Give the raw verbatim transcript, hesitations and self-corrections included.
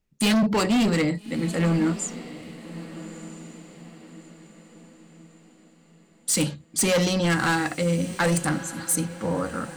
tiempo libre de mis alumnos. Sí, sí, en línea a, eh, a distancia, sí, por,